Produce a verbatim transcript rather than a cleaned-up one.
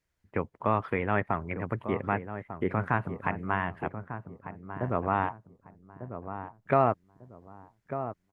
จบก็เคยเล่าให้ฟังอย่างเงี้ยครับว่าเกรดว่าเกรดค่อนข้างสำคัญมากครับแล้วแบบว่าแล้วแบบว่าก็ก็